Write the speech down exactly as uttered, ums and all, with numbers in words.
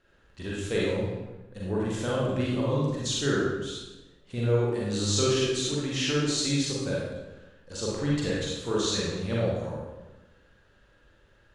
did it fail, and were he found to be among the conspirators, Hino and his associates would be sure to seize the fact as a pretext for assailing Hamilcar.